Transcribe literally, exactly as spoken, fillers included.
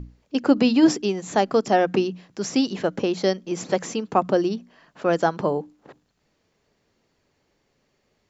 It could be used in psychotherapy to see if a patient is flexing properly, for example.